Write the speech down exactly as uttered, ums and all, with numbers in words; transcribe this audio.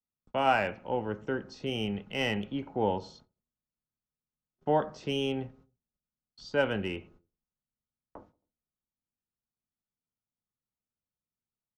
five over thirteen n equals fourteen seventy.